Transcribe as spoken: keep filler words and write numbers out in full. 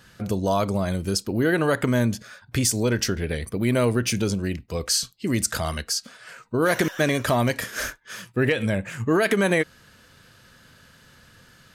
the log line of this, but we are going to recommend a piece of literature today. But we know Richard doesn't read books. He reads comics. We're recommending a comic. We're getting there. We're recommending